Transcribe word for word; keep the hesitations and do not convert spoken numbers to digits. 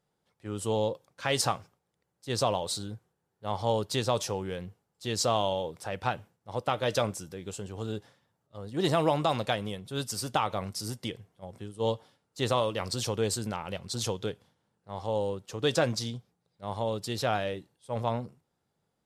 比如说开场介绍老师，然后介绍球员，介绍裁判，然后大概这样子的一个顺序，或者呃有点像 round down 的概念，就是只是大纲，只是点哦。比如说介绍两支球队是哪两支球队，然后球队战绩，然后接下来双方